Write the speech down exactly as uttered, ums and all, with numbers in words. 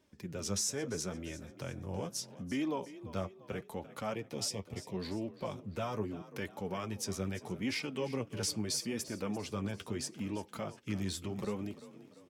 da za sebe zamijene taj novac, bilo da preko Caritasa, preko župa daruju te kovanice za neko više dobro, jer smo i svjesni da možda netko iz Iloka ili iz Dubrovnika